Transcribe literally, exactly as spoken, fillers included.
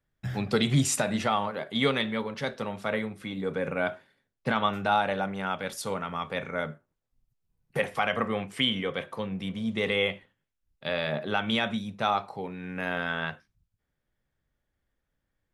punto di vista, diciamo, cioè, io nel mio concetto non farei un figlio per tramandare la mia persona, ma per, per fare proprio un figlio, per condividere eh, la mia vita con, eh,